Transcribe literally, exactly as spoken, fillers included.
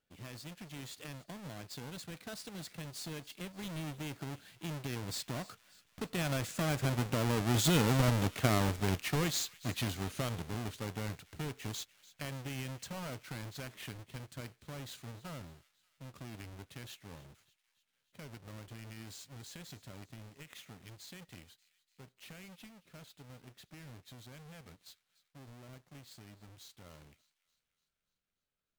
has introduced an online service where customers can search every new vehicle in dealer stock, put down a five hundred dollars reserve on the car of their choice, which is refundable if they don't purchase, and the entire transaction can take place from home, including the test drive. COVID nineteen is necessitating extra incentives, but changing customer experiences and habits will likely see them stay.